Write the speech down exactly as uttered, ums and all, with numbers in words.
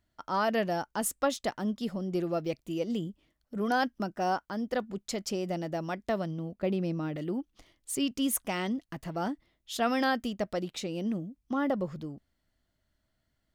ಆರರ ಅಸ್ಪಷ್ಟ ಅಂಕಿ ಹೊಂದಿರುವ ವ್ಯಕ್ತಿಯಲ್ಲಿ ಋಣಾತ್ಮಕ ಅಂತ್ರಪುಚ್ಛಛೇದನದ ಮಟ್ಟವನ್ನು ಕಡಿಮೆ ಮಾಡಲು ಸಿಟಿ ಸ್ಕ್ಯಾನ್ ಅಥವಾ ಶ್ರವಣಾತೀತ ಪರೀಕ್ಷೆಯನ್ನು ಮಾಡಬಹುದು.